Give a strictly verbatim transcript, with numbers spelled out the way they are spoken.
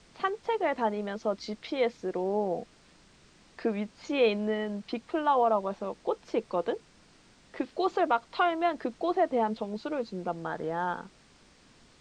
산책을 다니면서 지피에스로 그 위치에 있는 빅플라워라고 해서 꽃이 있거든? 그 꽃을 막 털면 그 꽃에 대한 점수를 준단 말이야.